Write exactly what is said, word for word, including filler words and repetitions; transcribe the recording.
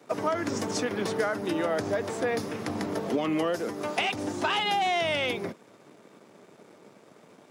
If I were just to describe New York, I'd say one word: exciting!